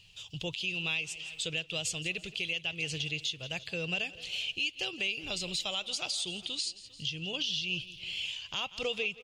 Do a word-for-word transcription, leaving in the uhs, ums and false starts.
um pouquinho mais sobre a atuação dele, porque ele é da mesa diretiva da Câmara. E também nós vamos falar dos assuntos de Mogi. Aproveitando